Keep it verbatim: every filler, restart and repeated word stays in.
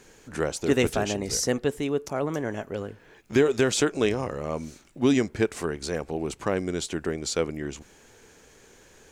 address their petitions. Do they find any there. sympathy with Parliament or not really? There there certainly are. Um, William Pitt, for example, was Prime Minister during the seven years